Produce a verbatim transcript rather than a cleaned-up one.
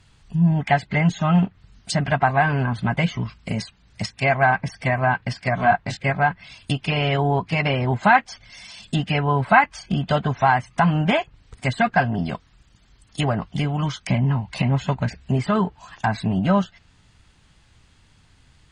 que els plens són, sempre parlen els mateixos, és esquerra, esquerra, esquerra, esquerra, i que, ho, que bé ho faig, i que ho faig, i tot ho faig tan bé que sóc el millor. I bueno, diu-los que no, que no sóc, ni sou els millors,